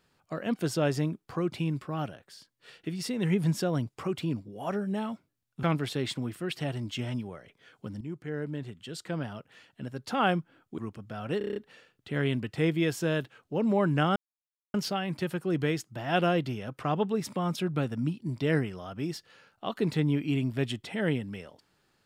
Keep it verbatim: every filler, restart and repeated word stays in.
are emphasizing protein products. Have you seen they're even selling protein water now? A conversation we first had in January when the new pyramid had just come out, and at the time, we group about it. Terry in Batavia said, one more non-scientifically based bad idea, probably sponsored by the meat and dairy lobbies. I'll continue eating vegetarian meals.